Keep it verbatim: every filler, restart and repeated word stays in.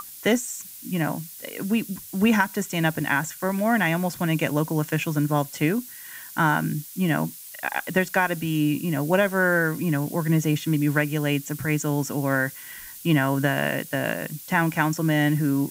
this, you know, we we have to stand up and ask for more. And I almost want to get local officials involved too. Um, you know, there's got to be, you know, whatever, you know, organization maybe regulates appraisals, or, you know, the the town councilman who